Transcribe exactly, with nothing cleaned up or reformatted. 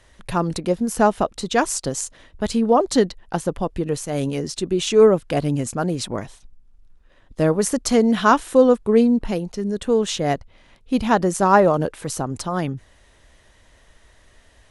come to give himself up to justice, but he wanted, as the popular saying is, to be sure of getting his money's worth. There was the tin half full of green paint in the tool shed. He'd had his eye on it for some time.